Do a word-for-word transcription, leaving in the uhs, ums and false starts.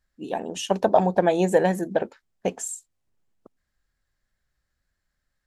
يعني مش شرط ابقى متميزة لهذه الدرجة. فيكس.